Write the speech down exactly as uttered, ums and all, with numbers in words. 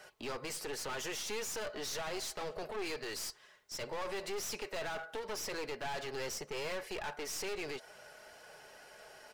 e obstrução à justiça já estão concluídos. Segovia disse que terá toda a celeridade no S T F a terceira investigação.